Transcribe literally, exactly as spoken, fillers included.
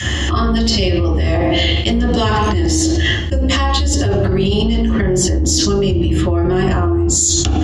On the table there, in the blackness, with patches of green and crimson swimming before my eyes.